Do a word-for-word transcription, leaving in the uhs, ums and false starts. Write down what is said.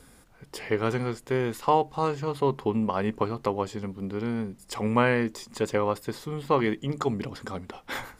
제가 생각했을 때 사업하셔서 돈 많이 버셨다고 하시는 분들은 정말 진짜 제가 봤을 때 순수하게 인건비라고 생각합니다.